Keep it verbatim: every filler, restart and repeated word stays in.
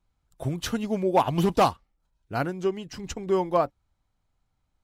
공천이고 뭐고 안 무섭다! 라는 점이 충청도연과